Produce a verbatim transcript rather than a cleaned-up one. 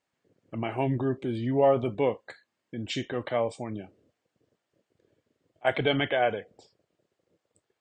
And my home group is You Are the Book in Chico, California. Academic Addict.